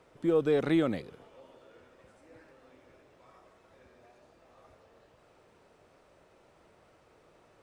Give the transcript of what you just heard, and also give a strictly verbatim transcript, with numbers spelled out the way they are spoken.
de Río Negro.